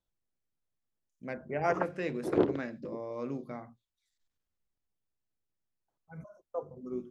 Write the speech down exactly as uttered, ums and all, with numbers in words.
Ma ti piace a te questo argomento, Luca? È troppo brutto.